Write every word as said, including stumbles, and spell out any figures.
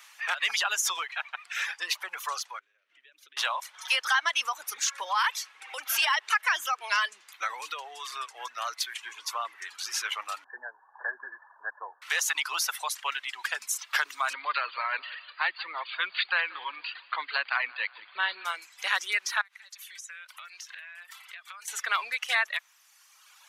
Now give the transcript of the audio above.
Ja, nehme ich alles zurück. Ich bin eine Frostbeule. Wie wärmst du dich auf? Ich gehe dreimal die Woche zum Sport und ziehe Alpaka-Socken an. Lange Unterhose und halt zwischendurch ins Warme gehen. Du siehst ja schon an den Fingern, Kälte ist nicht so. Wer ist denn die größte Frostbeule, die du kennst? Könnte meine Mutter sein. Heizung auf fünf stellen und komplett eindecken. Mein Mann, der hat jeden Tag kalte Füße und äh, ja, bei uns ist es genau umgekehrt. Er